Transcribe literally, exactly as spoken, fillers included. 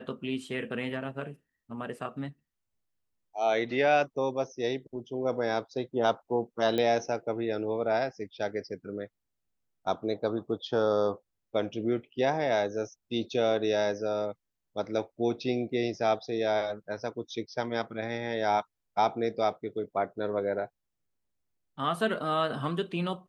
तो please share करें जरा सर हमारे साथ में। आइडिया तो बस यही पूछूंगा मैं आपसे कि आपको पहले ऐसा कभी अनुभव रहा है शिक्षा के क्षेत्र में? आपने कभी कुछ कंट्रीब्यूट किया है एज अ टीचर या एज अ मतलब कोचिंग के हिसाब से, या ऐसा कुछ शिक्षा में आप रहे हैं, या आप, आप नहीं तो आपके कोई पार्टनर वगैरह? हाँ सर, अ, हम जो तीनों